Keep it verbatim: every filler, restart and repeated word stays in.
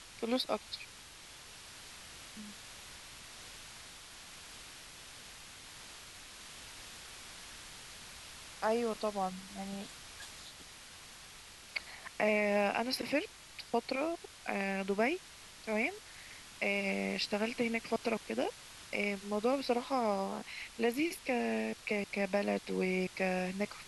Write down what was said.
فلوس اكتر. ايوه طبعا يعني. آه انا سافرت فتره آه دبي. تمام. آه اشتغلت هناك فتره وكده. آه الموضوع بصراحه لذيذ ك... ك... كبلد وكهناك